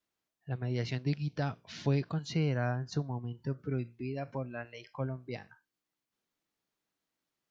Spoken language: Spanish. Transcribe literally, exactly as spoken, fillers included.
La mediación de Guita fue considerada en su momento prohibida por la ley colombiana.